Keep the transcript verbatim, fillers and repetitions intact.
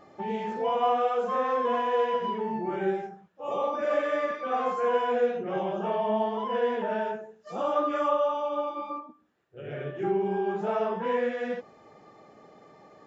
It was élu with obey passé dans l'enveloppe sognant et nous armés.